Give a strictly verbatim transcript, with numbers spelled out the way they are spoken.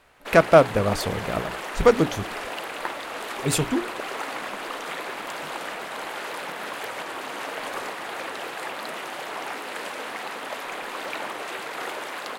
capable d'avoir ce regard-là. C'est pas de votre faute. Et surtout,